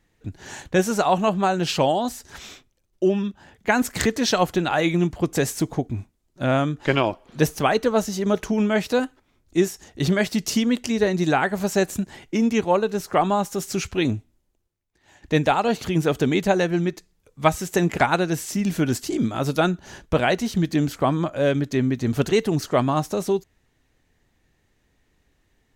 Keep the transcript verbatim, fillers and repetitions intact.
Das ist auch nochmal eine Chance, um ganz kritisch auf den eigenen Prozess zu gucken. Ähm, genau. Das Zweite, was ich immer tun möchte, ist, ich möchte die Teammitglieder in die Lage versetzen, in die Rolle des Scrum Masters zu springen. Denn dadurch kriegen sie auf der Meta-Level mit, was ist denn gerade das Ziel für das Team? Also dann bereite ich mit dem Scrum, äh, mit dem, mit dem Vertretungs-Scrum Master so